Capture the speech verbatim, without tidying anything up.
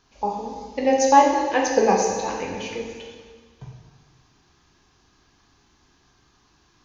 Wochen, in der zweiten als belasteter eingestuft.